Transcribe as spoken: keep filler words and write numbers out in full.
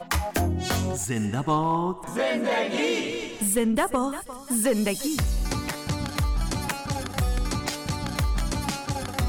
زنده باد زندگی، زنده باد زندگی.